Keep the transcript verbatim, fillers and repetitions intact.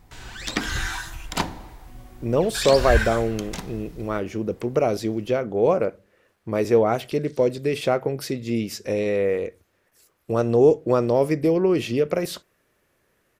Não só vai dar um- um- uma ajuda para o Brasil de agora, mas eu acho que ele pode deixar, como que se diz, é, uma, no- uma nova ideologia para a escola.